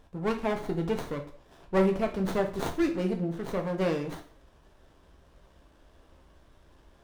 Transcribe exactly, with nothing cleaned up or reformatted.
The boy passed through the district, where he kept himself discreetly hidden for several days.